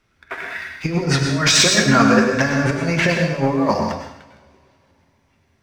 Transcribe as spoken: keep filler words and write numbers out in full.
He was more certain of it than of anything in the world.